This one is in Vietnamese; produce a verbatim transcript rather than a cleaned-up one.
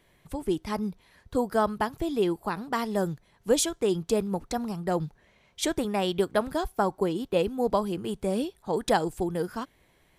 Phú Vị Thanh thu gom bán phế liệu khoảng ba lần với số tiền trên một trăm nghìn đồng. Số tiền này được đóng góp vào quỹ để mua bảo hiểm y tế, hỗ trợ phụ nữ khó.